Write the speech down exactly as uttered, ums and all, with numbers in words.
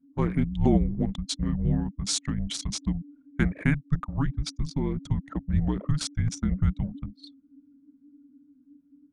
I had long wanted to know more of this strange system, and had the greatest desire to accompany my hostess and her daughters.